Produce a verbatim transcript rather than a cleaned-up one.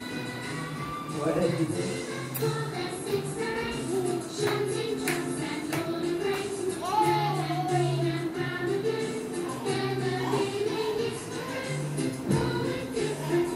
What did you do?